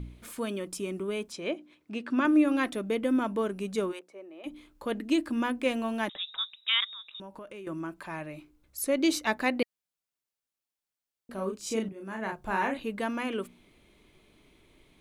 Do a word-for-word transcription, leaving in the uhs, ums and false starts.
Fwenyo tiend weche, gik mamiyo ng'ato bedo mabor gi jowetene, kod gik ma geng'o ng'ato moko e yo makare. Swedish Academy auchiel dwe mar apar higa ma eluf